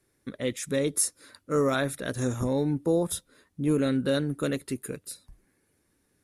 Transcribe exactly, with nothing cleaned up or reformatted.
H. Bates arrived at her home port, New London, Connecticut.